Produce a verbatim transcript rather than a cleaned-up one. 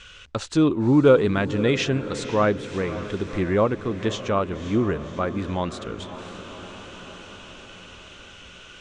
A still ruder imagination ascribes rain to the periodical discharge of urine by these monsters.